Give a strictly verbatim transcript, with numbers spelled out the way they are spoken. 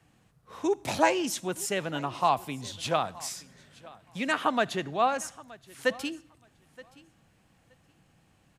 Who plays with seven and a half inch jugs? You know how much it was? thirty?